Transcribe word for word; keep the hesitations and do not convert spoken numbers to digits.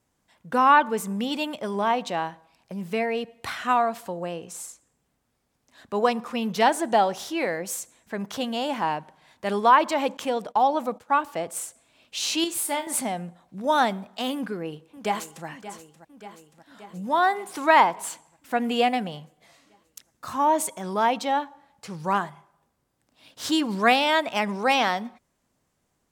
God was meeting Elijah in very powerful ways. But when Queen Jezebel hears from King Ahab that Elijah had killed all of her prophets, she sends him one angry death threat. One threat from the enemy caused Elijah to run. He ran and ran